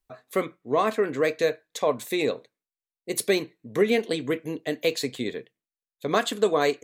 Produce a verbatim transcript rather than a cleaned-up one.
from writer and director Todd Field. It's been brilliantly written and executed. For much of the way,